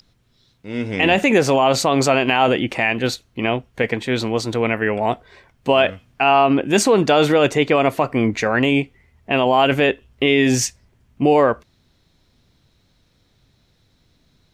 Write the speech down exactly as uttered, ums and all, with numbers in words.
Mm-hmm. And I think there's a lot of songs on it now that you can just, you know, pick and choose and listen to whenever you want. But yeah. um, this one does really take you on a fucking journey, and a lot of it is more